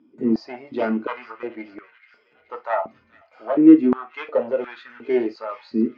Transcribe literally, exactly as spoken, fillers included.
इनसे ही जानकारी भरे वीडियो तथा वन्य जीवों के कंजर्वेशन के हिसाब से